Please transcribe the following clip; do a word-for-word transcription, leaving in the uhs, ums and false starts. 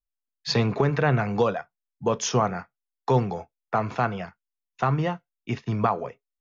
Se encuentra en Angola, Botsuana, Congo, Tanzania, Zambia y Zimbabue.